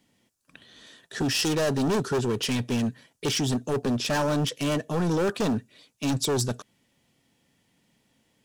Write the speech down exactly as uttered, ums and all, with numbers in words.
Kushida, the new Cruiserweight Champion, issues an open challenge, and Oney Lorcan answers the